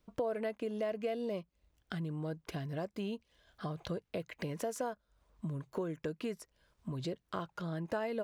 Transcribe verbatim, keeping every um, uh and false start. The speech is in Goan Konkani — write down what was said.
पोरण्या किल्ल्यार गेल्लें आनी मध्यान रातीं हांव थंय एकटेंच आसां म्हूण कळटकीच म्हजेर आकांत आयलो.